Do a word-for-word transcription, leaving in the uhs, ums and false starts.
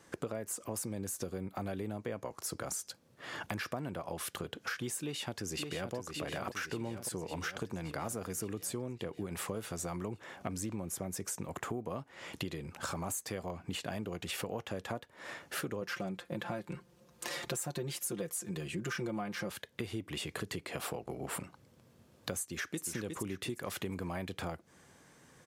bereits Außenministerin Annalena Baerbock zu Gast. Ein spannender Auftritt. Schließlich hatte sich Baerbock hatte sich bei der Abstimmung zur umstrittenen Gaza-Resolution der U N-Vollversammlung am siebenundzwanzigsten Oktober, die den Hamas-Terror nicht eindeutig verurteilt hat, für Deutschland enthalten. Das hatte nicht zuletzt in der jüdischen Gemeinschaft erhebliche Kritik hervorgerufen. Dass die Spitzen der Politik auf dem Gemeindetag